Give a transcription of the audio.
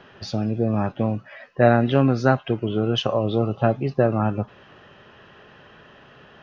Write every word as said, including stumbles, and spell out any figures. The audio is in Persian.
رسانی به مردم در انجام ضبط و گزارش آزار و تبعیض در محل